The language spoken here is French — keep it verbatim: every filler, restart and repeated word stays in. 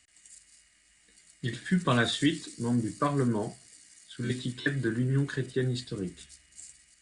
Il fut par la suite membre du Parlement, sous l'étiquette de l'Union chrétienne historique.